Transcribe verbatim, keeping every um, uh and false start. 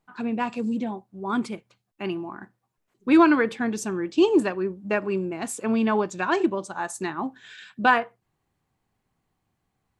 coming back and we don't want it anymore. We want to return to some routines that we, that we miss and we know what's valuable to us now, but